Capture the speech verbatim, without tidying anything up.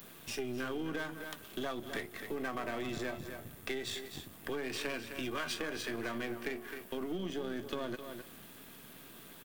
Se inaugura la U T E C, una maravilla que es, puede ser y va a ser seguramente orgullo de toda la